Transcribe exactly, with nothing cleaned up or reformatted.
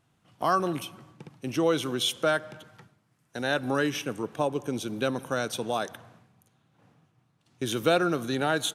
Arnold enjoys the respect and admiration of Republicans and Democrats alike. He's a veteran of the United States.